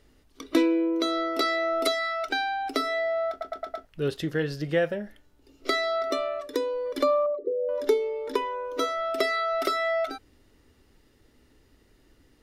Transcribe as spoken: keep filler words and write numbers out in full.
Those two phrases together.